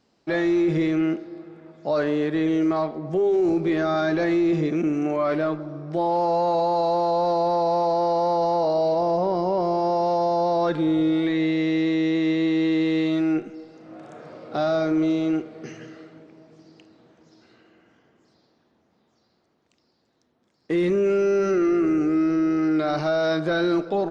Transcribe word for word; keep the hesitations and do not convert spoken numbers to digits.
عليهم غير المغضوب عليهم ولا الضالين آمين. إن هذا القرآن